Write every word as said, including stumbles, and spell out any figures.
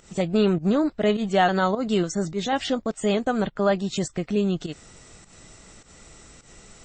С одним днем, проведя аналогию со сбежавшим пациентом наркологической клиники.